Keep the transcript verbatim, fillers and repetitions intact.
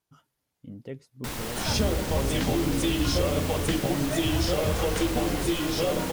In textbook collection.